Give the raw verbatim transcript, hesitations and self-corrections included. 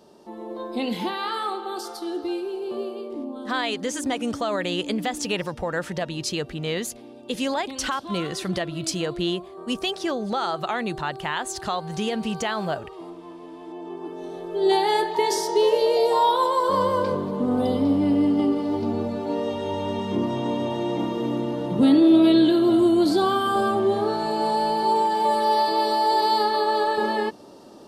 And how must to be. Hi, this is Megan Cloherty, investigative reporter for W T O P News. If you like top news from W T O P, we think you'll love our new podcast called the D M V Download. Let this be our prayer. When we lose our